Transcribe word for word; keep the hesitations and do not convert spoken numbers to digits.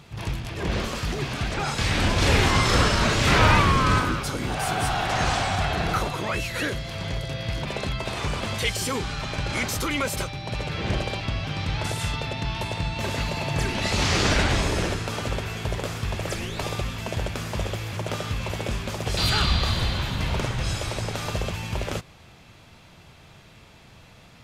敵将討ち取りました。